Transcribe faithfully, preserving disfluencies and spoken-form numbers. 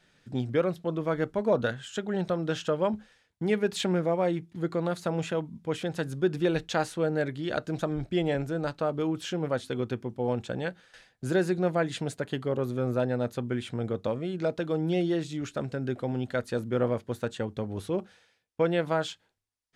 Biorąc pod uwagę pogodę, szczególnie tą deszczową, nie wytrzymywała i wykonawca musiał poświęcać zbyt wiele czasu, energii, a tym samym pieniędzy na to, aby utrzymywać tego typu połączenie. Zrezygnowaliśmy z takiego rozwiązania, na co byliśmy gotowi i dlatego nie jeździ już tamtędy komunikacja zbiorowa w postaci autobusu, ponieważ